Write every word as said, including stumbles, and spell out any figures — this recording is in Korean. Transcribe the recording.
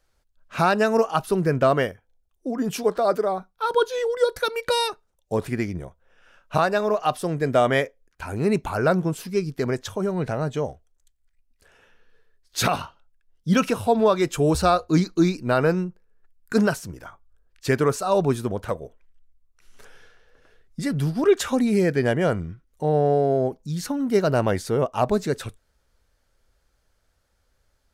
한양으로 압송된 다음에 우린 죽었다 아들아. 아버지 우리 어떡합니까? 어떻게 되긴요. 한양으로 압송된 다음에 당연히 반란군 수괴이기 때문에 처형을 당하죠. 자, 이렇게 허무하게 조사의의 난은 끝났습니다. 제대로 싸워보지도 못하고. 이제 누구를 처리해야 되냐면 어, 이성계가 남아있어요. 아버지가 저